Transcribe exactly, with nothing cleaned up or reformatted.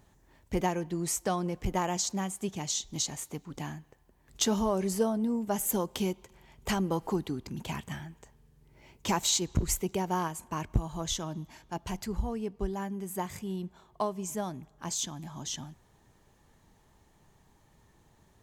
پدر و دوستان پدرش نزدیکش نشسته بودند. چهار زانو و ساکت تنباکو دود می کردند. کفش پوست گوزن بر پاهاشان و پتوهای بلند ضخیم آویزان از شانه هاشان.